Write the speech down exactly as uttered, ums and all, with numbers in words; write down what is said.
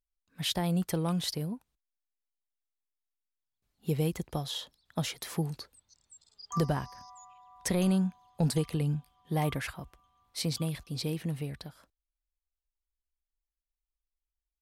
Maar sta je niet te lang stil? Je weet het pas als je het voelt. De Baak. Training, ontwikkeling, leiderschap. Sinds negentien zevenenveertig.